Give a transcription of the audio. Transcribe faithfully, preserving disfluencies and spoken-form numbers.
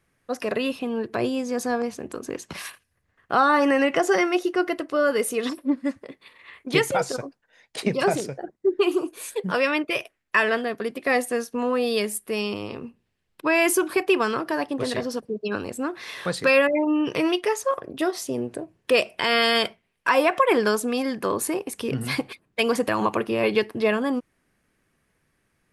los que rigen el país, ya sabes, entonces. Ay, no, en el caso de México, ¿qué te puedo decir? ¿Qué Yo pasa? siento, ¿Qué yo pasa? siento. Obviamente, hablando de política, esto es muy, este, pues subjetivo, ¿no? Cada quien Pues tendrá sí, sus opiniones, ¿no? pues sí. Pero en, en mi caso, yo siento que eh, allá por el dos mil doce, es que Ujú. tengo ese trauma porque yo, yo era una